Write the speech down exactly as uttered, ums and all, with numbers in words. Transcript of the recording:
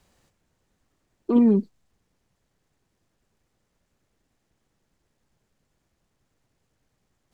Ừ.